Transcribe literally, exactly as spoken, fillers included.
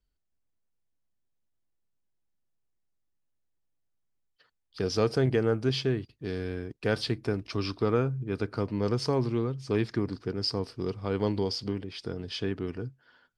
Ya zaten genelde şey e, gerçekten çocuklara ya da kadınlara saldırıyorlar. Zayıf gördüklerine saldırıyorlar. Hayvan doğası böyle işte hani şey böyle.